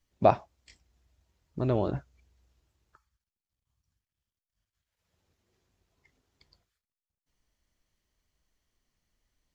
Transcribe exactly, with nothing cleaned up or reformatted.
Va, mandame una.